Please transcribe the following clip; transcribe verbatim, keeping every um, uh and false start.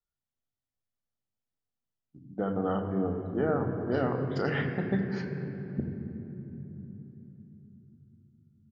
Down our field. Yeah, yeah, okay.